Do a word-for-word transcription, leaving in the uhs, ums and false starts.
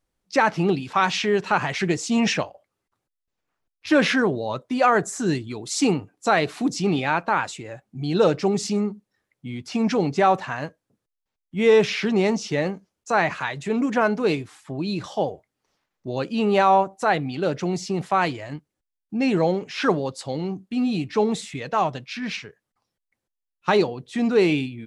家庭理发师他还是个新手。这是我第二次有幸在弗吉尼亚大学米勒中心与听众交谈。约十年前，在海军陆战队服役后，我应邀在米勒中心发言，内容是我从兵役中学到的知识，还有军队与